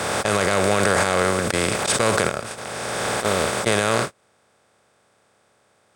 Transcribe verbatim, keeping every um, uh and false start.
and like I wonder how it would be spoken of, uh, you know?